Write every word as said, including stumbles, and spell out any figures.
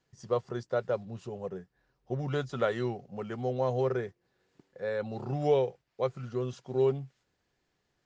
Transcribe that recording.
se ba Freestata mmusong hore ho bulwe tsela eo molemong wa hore eh moruo wa Phil Jones Kroon